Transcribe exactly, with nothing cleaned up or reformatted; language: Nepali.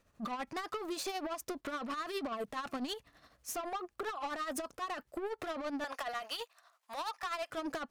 घटनाको विषयवस्तु प्रभावी भए तापनि समग्र अराजकता र कुप्रबन्धनका लागि म कार्यक्रमका